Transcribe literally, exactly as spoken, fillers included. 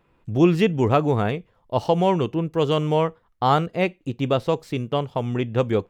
বুলজিৎ বুঢ়াগোহাঁই অসমৰ নতুন প্ৰজন্মৰ আন এক ইতিবাচক চিন্তন সমৃদ্ধ ব্যক্তি